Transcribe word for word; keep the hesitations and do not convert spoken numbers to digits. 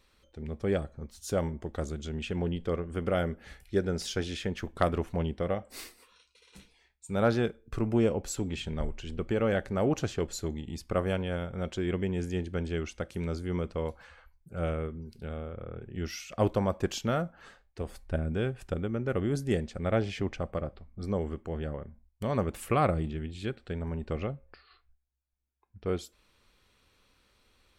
No to jak? No to co ja mam pokazać, że mi się monitor, wybrałem jeden z sześćdziesięciu kadrów monitora. Na razie próbuję obsługi się nauczyć. Dopiero jak nauczę się obsługi i sprawianie, znaczy robienie zdjęć będzie już takim, nazwijmy to, e, e, już automatyczne, to wtedy, wtedy będę robił zdjęcia. Na razie się uczę aparatu. Znowu wypłowiałem. No nawet flara idzie, widzicie, tutaj na monitorze. To jest